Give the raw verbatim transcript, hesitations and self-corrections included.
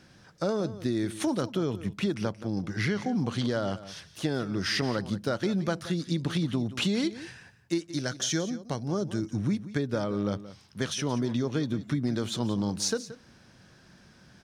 Un des fondateurs du Pied de la Pompe, Jérôme Briard, tient le chant, la guitare et une batterie hybride au pied et il actionne pas moins de huit pédales. Version améliorée depuis mille neuf cent quatre-vingt-dix-sept.